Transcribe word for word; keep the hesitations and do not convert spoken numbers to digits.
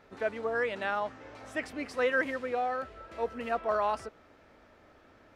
in February, and now six weeks later, here we are opening up our awesome